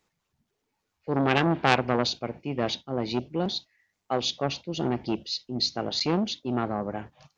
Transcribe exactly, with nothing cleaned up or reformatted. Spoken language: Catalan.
Formaran part de les partides elegibles els costos en equips, instal·lacions i mà d'obra.